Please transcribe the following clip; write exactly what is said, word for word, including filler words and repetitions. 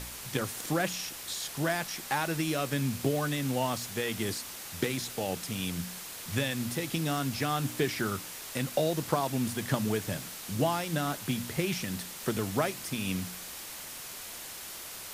They're fresh, scratch out of the oven, born in Las Vegas baseball team, then taking on John Fisher and all the problems that come with him. Why not be patient for the right team